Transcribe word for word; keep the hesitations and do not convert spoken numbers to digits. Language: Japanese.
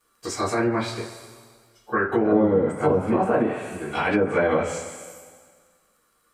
刺さりまして、これこう、うん、そうまさにありがとうございます。